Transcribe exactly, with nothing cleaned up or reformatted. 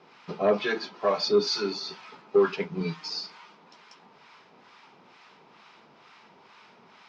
Objects, processes, or techniques.